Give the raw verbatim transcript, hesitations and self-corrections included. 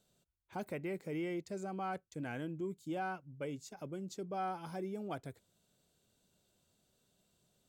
Haka dai kare ya yi ta zama tunanin dukiya, bai ci abinci ba har yunwa ta